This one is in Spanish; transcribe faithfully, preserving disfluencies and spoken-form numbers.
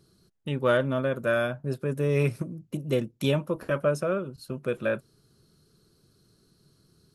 Igual, no, la verdad, después de, del tiempo que ha pasado, súper, la